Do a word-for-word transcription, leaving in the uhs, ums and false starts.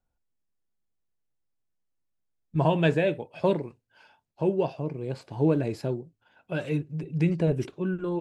ما هو مزاجه حُر، هو حُر يا اسطى، هو اللي هيسوّق. آآ د دي أنت بتقول له